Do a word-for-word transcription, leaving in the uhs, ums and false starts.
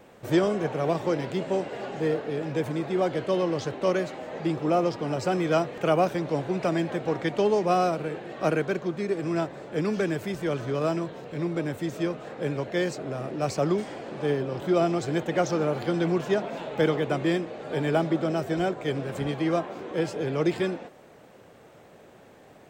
De trabajo en equipo, de, en definitiva que todos los sectores vinculados con la sanidad trabajen conjuntamente porque todo va a, re, a repercutir en, una, en un beneficio al ciudadano, en un beneficio en lo que es la, la salud de los ciudadanos, en este caso de la región de Murcia, pero que también en el ámbito nacional, que en definitiva es el origen